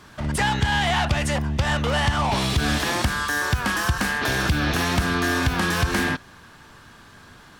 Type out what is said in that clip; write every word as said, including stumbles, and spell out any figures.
Темная пойти эмблем.